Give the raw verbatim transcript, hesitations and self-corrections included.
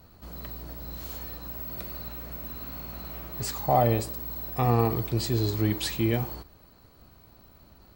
It's highest. Uh, we can see those ribs here.